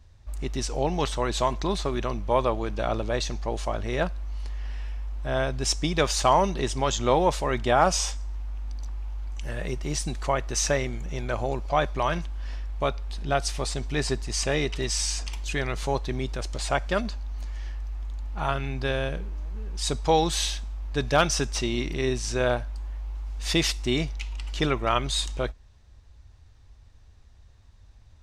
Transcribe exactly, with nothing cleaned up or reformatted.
It is almost horizontal, so we don't bother with the elevation profile here. Uh, the speed of sound is much lower for a gas. Uh, it isn't quite the same in the whole pipeline, but let's for simplicity say it is three hundred forty meters per second. And uh, suppose the density is uh, fifty kilograms per